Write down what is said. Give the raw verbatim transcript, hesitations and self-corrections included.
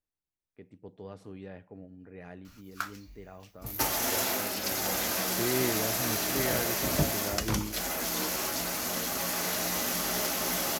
que tipo toda su vida es como un reality, y el día enterado estaban Sí, hacen entrega de esa manera.